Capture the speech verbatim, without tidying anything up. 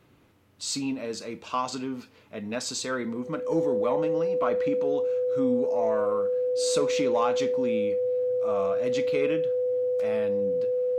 seen as a positive and necessary movement overwhelmingly by people who are sociologically uh, educated and